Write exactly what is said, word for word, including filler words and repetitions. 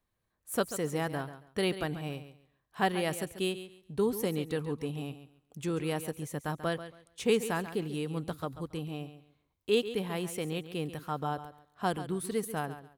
سب سے زیادہ تریپن ہے۔ ہر ریاست کے دو سینیٹر ہوتے ہیں جو ریاستی سطح پر چھ سال کے لیے منتخب ہوتے ہیں ایک تہائی سینیٹ کے انتخابات ہر دوسرے سال